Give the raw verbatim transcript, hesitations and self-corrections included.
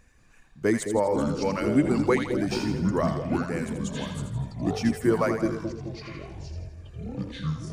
Baseball is going on. We've been waiting for this shoe to drop. Your dance was once. Did you feel like this?